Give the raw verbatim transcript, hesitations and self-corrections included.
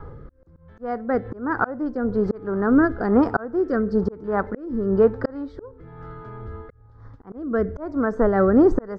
ત્યારબાદ તેમાં અડધી ચમચી જેટલું નમક અને અડધી ચમચી જેટલી આપણે હિંગ એડ કરીશું અને બધા જ મસાલાઓને સરસ